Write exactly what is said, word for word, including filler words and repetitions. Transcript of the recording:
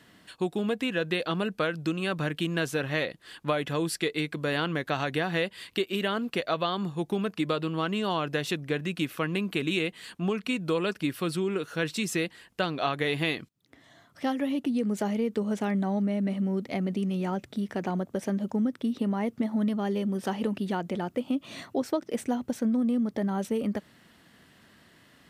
हुकूमती रद्द अमल पर दुनिया भर की नज़र है। व्हाइट हाउस के एक बयान में कहा गया है कि ईरान के अवाम हुकूमत की बदउनवानी और दहशत गर्दी की फंडिंग के लिए मुल्की दौलत की फजूल खर्ची से तंग आ गए हैं। ख्याल रहे कि ये मुजाहरे दो हज़ार नौ में महमूद अहमदी ने याद की क़दामत पसंद हुकूमत की हिमायत में होने वाले मुजाहिरों की याद दिलाते हैं। उस वक्त इस्लाह पसंदों ने मुतनाज़